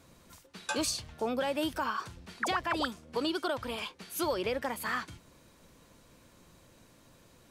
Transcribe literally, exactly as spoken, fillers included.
よし、こんぐらいでいいか。じゃあかりん、ゴミ袋くれ。巣を入れるからさ。